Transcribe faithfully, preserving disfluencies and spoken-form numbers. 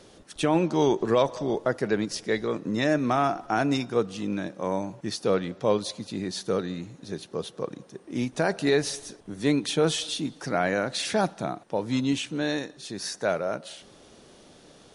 W ciągu roku akademickiego nie ma ani godziny o historii Polski czy historii Rzeczpospolitej. I tak jest w większości krajach świata. Powinniśmy się starać,